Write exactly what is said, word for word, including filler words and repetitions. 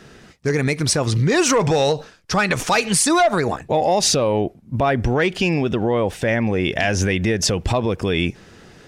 They're going to make themselves miserable trying to fight and sue everyone. Well, also, by breaking with the royal family as they did so publicly,